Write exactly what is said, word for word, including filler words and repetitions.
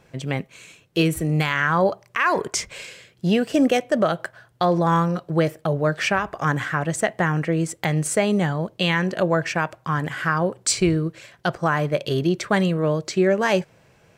Management is now out. You can get the book along with a workshop on how to set boundaries and say no, and a workshop on how to apply the eighty twenty rule to your life.